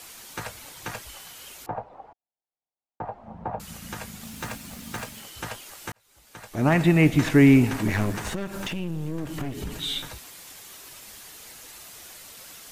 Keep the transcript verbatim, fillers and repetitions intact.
By nineteen eighty-three, we held thirteen new patents.